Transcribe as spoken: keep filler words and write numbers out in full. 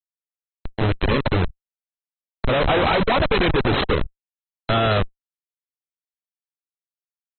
But I, I, I want to get into this thing. Uh,